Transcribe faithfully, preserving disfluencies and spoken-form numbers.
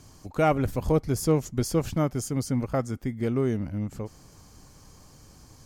עוקב לפחות לסוף, בסוף שנת עשרים עשרים ואחת זה תיק גלוי, הם מפרסמים.